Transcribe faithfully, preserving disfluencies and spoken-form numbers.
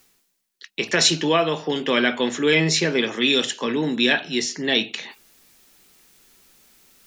Está situado junto a la confluencia de los ríos Columbia y Snake.